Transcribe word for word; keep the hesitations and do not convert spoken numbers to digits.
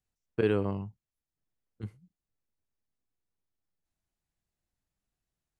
Pero... ujú.